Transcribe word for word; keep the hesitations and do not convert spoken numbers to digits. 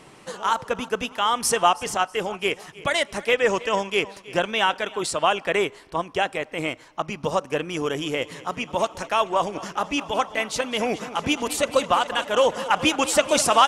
आप कभी कभी काम से वापस आते होंगे, बड़े थके हुए होते होंगे, घर में आकर कोई सवाल करे तो हम क्या कहते हैं? अभी बहुत गर्मी हो रही है, अभी बहुत थका हुआ हूं, अभी बहुत टेंशन में हूं, अभी मुझसे कोई बात ना करो, अभी मुझसे कोई सवाल